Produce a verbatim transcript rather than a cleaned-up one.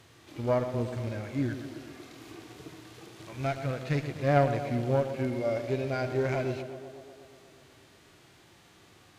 The water flow's coming out here. I'm not going to take it down. If you want to uh, get an idea how this